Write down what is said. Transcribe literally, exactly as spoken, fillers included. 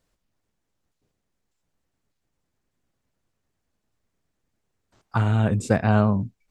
À, Inside Out.